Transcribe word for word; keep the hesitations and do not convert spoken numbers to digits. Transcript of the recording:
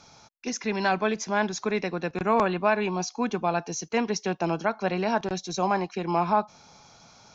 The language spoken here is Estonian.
Keskkriminaalpolitsei majanduskuritegude büroo oli paar viimast kuud juba alates septembrist töötanud Rakvere lihatööstuse omanikfirma H.